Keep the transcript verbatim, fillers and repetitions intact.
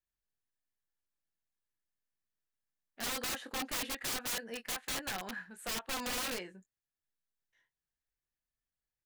Eu não gosto com queijo e café, e café não. Só a pamonha mesmo.